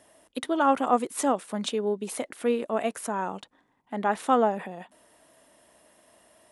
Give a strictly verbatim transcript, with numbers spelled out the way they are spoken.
It will alter of itself when she will be set free or exiled, and I follow her.